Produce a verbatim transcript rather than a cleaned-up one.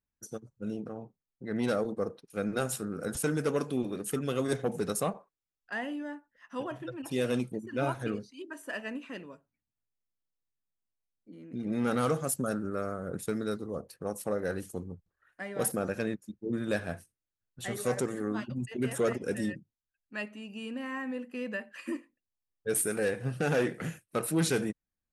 اسمها حنين، اه جميلة أوي برضه، غناها في ال- الفيلم ده برضه، فيلم غاوي حب ده صح؟ ايوه، هو الفيلم في نفسه أغاني تحس ان كلها هو حلوة. كليشيه بس اغانيه حلوه يعني. م- أنا هروح أسمع ال- الفيلم ده دلوقتي، هروح أتفرج عليه كله ايوه وأسمع اسمع. الأغاني دي كلها عشان ايوه خاطر اسمع الاغنيه اللي نفتكر هي فؤاد بتاعت القديم. ما تيجي نعمل كده. يا سلام أيوه، فرفوشة دي.